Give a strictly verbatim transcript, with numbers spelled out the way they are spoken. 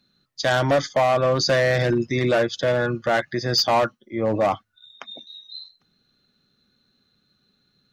Chambers follows a healthy lifestyle and practices hot yoga.